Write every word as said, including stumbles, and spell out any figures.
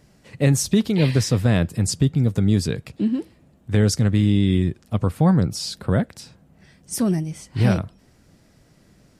And speaking of this event and speaking of the music, mm-hmm. there's going to be a performance, correct? そうなんです。Yeah. はい